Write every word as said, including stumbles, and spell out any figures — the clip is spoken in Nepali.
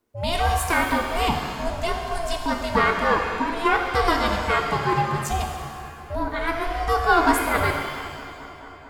मेरो स्टार्टअपले उद्यम पुँजीपतिबाट पर्याप्त लगानी प्राप्त गरेपछि म आनन्दको अवस्थामा